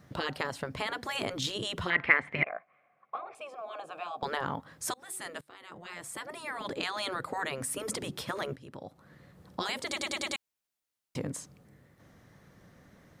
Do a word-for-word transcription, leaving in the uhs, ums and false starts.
podcast from Panoply and G E Podcast Theater. All of season one is available now, so listen to find out why a seventy-year-old alien recording seems to be killing people. All you have to do, do, do, do, do, tunes.